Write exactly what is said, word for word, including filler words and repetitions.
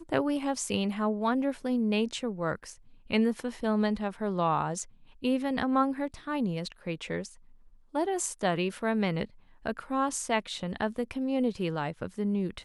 that we have seen how wonderfully nature works in the fulfillment of her laws, even among her tiniest creatures, let us study for a minute a cross-section of the community life of the newt.